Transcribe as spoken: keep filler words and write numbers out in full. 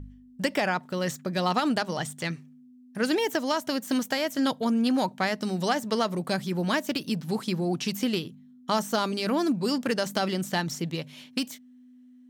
докарабкалась по головам до власти. Разумеется, властвовать самостоятельно он не мог, поэтому власть была в руках его матери и двух его учителей. А сам Нерон был предоставлен сам себе, ведь